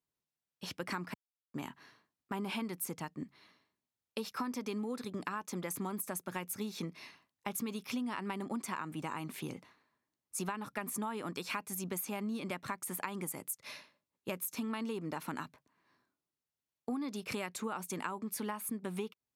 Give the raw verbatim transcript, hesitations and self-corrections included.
Ich bekam keine Luft mehr. Meine Hände zitterten. Ich konnte den modrigen Atem des Monsters bereits riechen, als mir die Klinge an meinem Unterarm wieder einfiel. Sie war noch ganz neu und ich hatte sie bisher nie in der Praxis eingesetzt. Jetzt hing mein Leben davon ab. Ohne die Kreatur aus den Augen zu lassen, bewegte